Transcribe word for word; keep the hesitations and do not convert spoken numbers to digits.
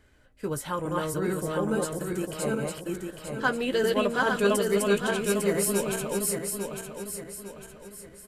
who was held on ice for almost a decade. Hamida is one of hundreds of researchers.